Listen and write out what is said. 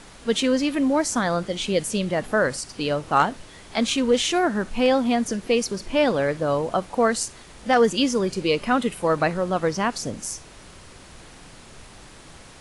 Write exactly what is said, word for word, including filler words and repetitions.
But she was even more silent than she had seemed at first, Theo thought, and she was sure her pale, handsome face was paler, though, of course, that was easily to be accounted for by her lover's absence.